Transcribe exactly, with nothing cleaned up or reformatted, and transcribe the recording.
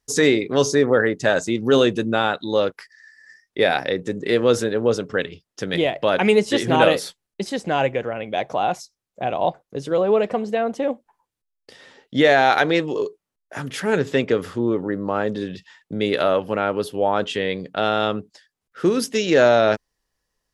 see. We'll see where he tests. He really did not look. Yeah, it did. It wasn't. It wasn't pretty to me. Yeah, but I mean, it's just not. A, it's just not a good running back class at all. Is really what it comes down to. Yeah, I mean, I'm trying to think of who it reminded me of when I was watching. Um, who's the? Uh,